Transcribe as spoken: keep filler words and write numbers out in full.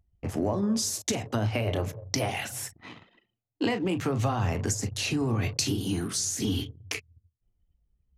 if one step ahead of death. Let me provide the security you seek.